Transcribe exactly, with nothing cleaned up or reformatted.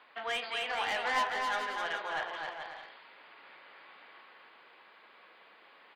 Wait, so you don't ever have to tell me what it was.